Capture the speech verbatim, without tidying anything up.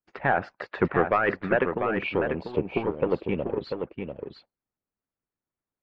tasked to provide medical insurance to poor Filipinos.